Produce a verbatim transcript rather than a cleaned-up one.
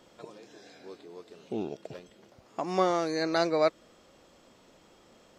Okay okay. அம்மா நாங்கள் வர